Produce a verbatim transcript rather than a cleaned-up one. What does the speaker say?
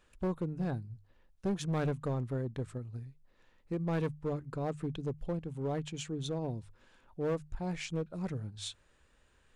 spoken then, things might have gone very differently. It might have brought Godfrey to the point of righteous resolve, or of passionate utterance.